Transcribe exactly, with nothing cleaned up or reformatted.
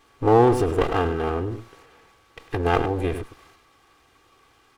moles of the unknown, and that will give